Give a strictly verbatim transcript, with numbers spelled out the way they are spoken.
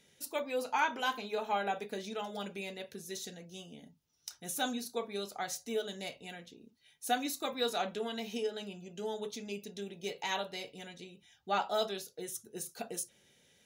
Scorpios are blocking your heart out because you don't want to be in that position again. And some of you Scorpios are still in that energy. Some of you Scorpios are doing the healing and you're doing what you need to do to get out of that energy, while others is, is, is